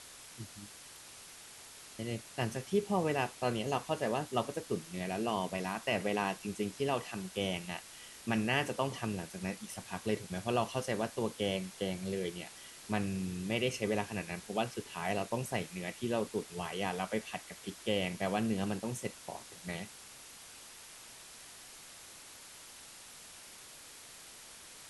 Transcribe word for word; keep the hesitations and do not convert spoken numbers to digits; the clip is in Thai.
อือฮึได้เลยหลังจากที่พอเวลาตอนนี้เราเข้าใจว่าเราก็จะตุ๋นเนื้อแล้วรอไปแล้วแต่เวลาจริงๆที่เราทำแกงอ่ะมันน่าจะต้องทำหลังจากนั้นอีกสักพักเลยถูกไหมเพราะเราเข้าใจว่าตัวแกงแกงเลยเนี่ยมันไม่ได้ใช้เวลาขนาดนั้นเพราะว่าสุดท้ายเราต้องใส่เนื้อที่เราตุ๋นไว้อ่ะแล้วไปผัดกับพริกแกงแปลว่าเนื้อมันต้องเสร็จก่อนถูกไหม